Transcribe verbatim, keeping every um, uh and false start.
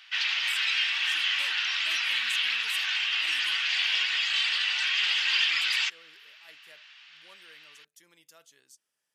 I'm sitting there thinking, shit, no, no, no, you're screwing this up. What are you doing? I don't know how to get that goal. You know what I mean? It was just, it was, I kept wondering. I was like, too many touches.